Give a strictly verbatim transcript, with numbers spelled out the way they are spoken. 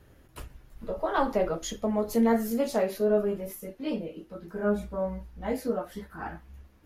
Dokonał tego przy pomocy nadzwyczaj surowej dyscypliny i pod groźbą najsurowszych kar